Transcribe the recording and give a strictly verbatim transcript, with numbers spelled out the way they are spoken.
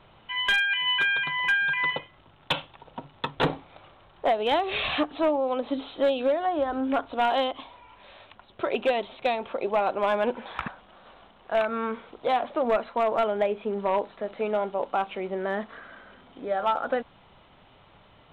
There we go. That's all I wanted to see, really. Um, that's about it. It's pretty good. It's going pretty well at the moment. Um, yeah, it still works quite well on eighteen volts. There are two nine volt batteries in there. Yeah, I don't.